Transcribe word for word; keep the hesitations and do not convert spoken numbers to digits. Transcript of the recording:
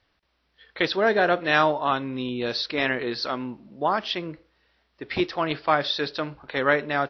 Okay, so what I got up now on the uh, scanner is I'm watching the P twenty-five system. Okay, right now